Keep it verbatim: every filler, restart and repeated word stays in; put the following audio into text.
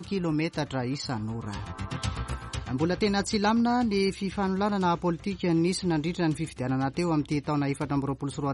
kilometatra isan'ora. Mbola tena tsy lamina ny fifanolorana politika nisy nandritra ny fifidianana teo amin'ity taona efatra amby roapolo sy roa